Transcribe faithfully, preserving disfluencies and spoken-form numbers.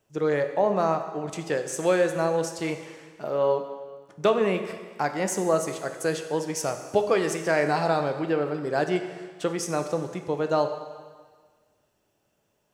Druhé, on má určite svoje znalosti. Dominik, ak nesúhlasíš, ak chceš, ozvi sa. Pokojne si ťa aj nahráme, budeme veľmi radi. Čo by si nám k tomu ty povedal?